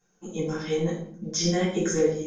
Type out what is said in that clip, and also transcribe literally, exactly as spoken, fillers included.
et marraines, Dina et Xavier.